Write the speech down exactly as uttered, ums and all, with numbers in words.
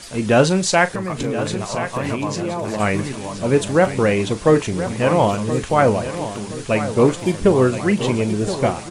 A dozen Sacramento dozen a hazy outline of its rep rays approaching them head-on in the twilight, like ghostly pillars reaching into the sky.